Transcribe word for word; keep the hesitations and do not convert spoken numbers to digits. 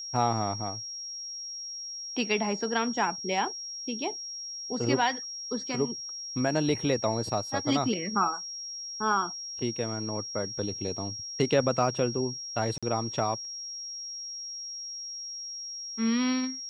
हाँ हाँ हाँ। ठीक है, ढाई सौ ग्राम चाप लिया। ठीक है, उसके रुक बाद उसके रुक, अंदर मैं ना लिख लेता हूँ साथ साथ, है लिख ना। ले। हाँ हाँ। ठीक है, मैं नोट पैड पे लिख लेता हूँ। ठीक है, बता चल तू। ढाई सौ ग्राम चाप। हम्म